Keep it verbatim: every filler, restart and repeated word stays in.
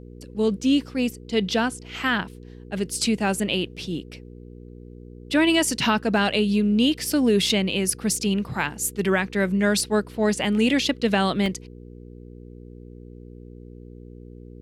will decrease to just half of its two thousand eight peak. Joining us to talk about a unique solution is Christine Kress, the Director of Nurse Workforce and Leadership Development